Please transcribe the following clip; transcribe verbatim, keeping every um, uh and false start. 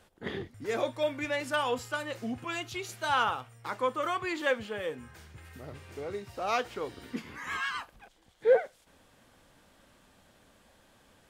Jeho kombinéza ostane úplne čistá. Ako to robíš, Evžen? Mám skvelý sáčok.